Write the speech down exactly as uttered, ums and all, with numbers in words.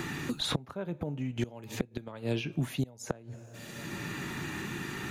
sont très répandus durant les fêtes de mariage ou fiançailles.